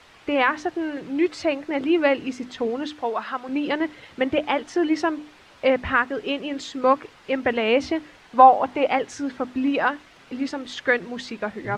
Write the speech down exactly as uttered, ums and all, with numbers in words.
det er sådan nytænkende alligevel i sit tonesprog og harmonierne, men det er altid ligesom øh, pakket ind i en smuk emballage, hvor det altid forbliver ligesom skøn musik at høre